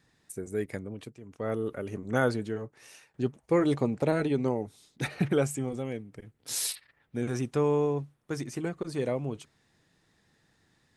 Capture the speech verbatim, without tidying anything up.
estés dedicando mucho tiempo al, al gimnasio. Yo, yo por el contrario, no, lastimosamente. Necesito, pues sí, sí lo he considerado mucho.